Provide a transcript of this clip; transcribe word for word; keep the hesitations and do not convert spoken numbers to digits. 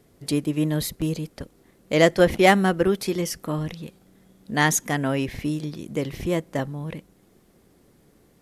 Divino Spirito, e la tua fiamma bruci le scorie, nascano i figli del fiat d'amore.